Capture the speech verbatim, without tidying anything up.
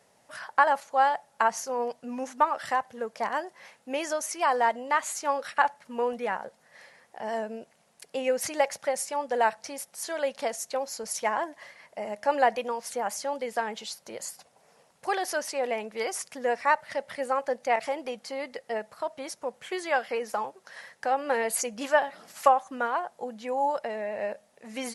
à la fois à son mouvement rap local, mais aussi à la nation rap mondiale. Euh, et aussi l'expression de l'artiste sur les questions sociales, euh, comme la dénonciation des injustices. Pour le sociolinguiste, le rap représente un terrain d'étude euh, propice pour plusieurs raisons, comme euh, ses divers formats audio, euh, visuels,